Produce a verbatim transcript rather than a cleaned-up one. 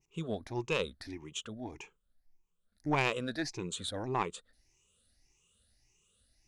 He walked all day till he reached a wood, where in the distance he saw a light.